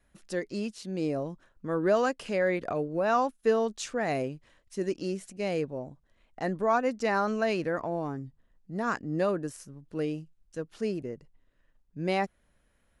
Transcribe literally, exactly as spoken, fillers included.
After each meal, Marilla carried a well-filled tray to the east gable and brought it down later on, not noticeably depleted. Matthew